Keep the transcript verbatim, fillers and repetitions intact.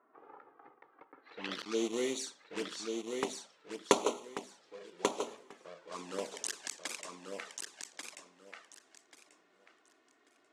Blueberries, blueberries, blueberries. I'm not, I'm not.